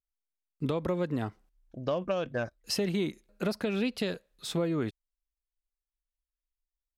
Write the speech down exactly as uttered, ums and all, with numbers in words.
Доброго дня. Доброго дня. Сергей, расскажите свою